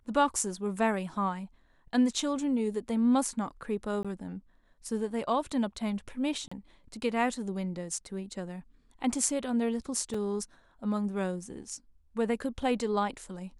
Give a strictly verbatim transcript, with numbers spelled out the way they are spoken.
The boxes were very high, and the children knew that they must not creep over them, so that they often obtained permission to get out of the windows to each other, and to sit on their little stools among the roses, where they could play delightfully.